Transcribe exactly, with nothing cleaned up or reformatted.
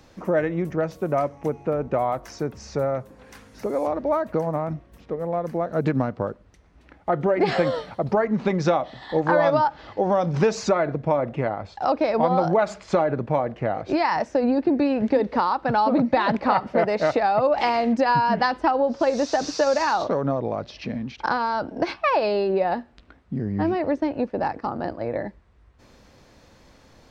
Credit, you dressed it up with the dots. It's uh, still got a lot of black going on. Still got a lot of black. I did my part. I brightened, thing, I brightened things up over right, on well, over on this side of the podcast. Okay, well, on the west side of the podcast. Yeah, so you can be good cop and I'll be bad cop for this show, and uh, that's how we'll play this episode out. So not a lot's changed. Um, hey, you're, you're, I might resent you for that comment later.